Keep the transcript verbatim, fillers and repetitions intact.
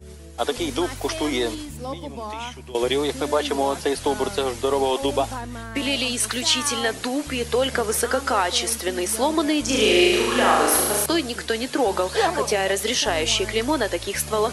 А такий дуб коштує мінімум тисячу доларів. Як ми бачимо, цей стовбур цього здорового дуба. Пилили исключительно дуб и только высококачественные. Сломанные деревья, стой никто не трогал, хотя и разрешающее клеймо на таких стволах